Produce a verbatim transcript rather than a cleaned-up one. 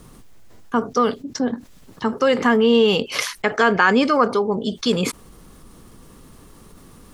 닭도리, 토- 닭도리탕이 약간 난이도가 조금 있긴 있어.